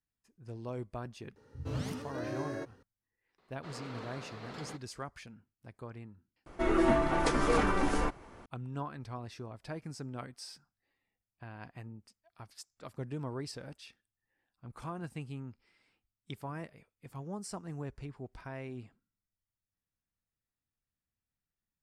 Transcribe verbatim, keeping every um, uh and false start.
the low budget for a genre. That was the innovation. That was the disruption that got in. I'm not entirely sure. I've taken some notes uh, and I've I've got to do my research. I'm kind of thinking if I if I want something where people pay